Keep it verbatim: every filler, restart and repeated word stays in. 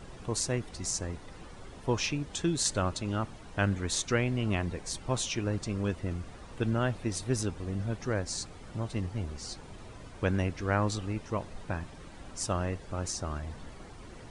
for safety's sake, for she too starting up, and restraining and expostulating with him, the knife is visible in her dress, not in his, when they drowsily drop back, side by side.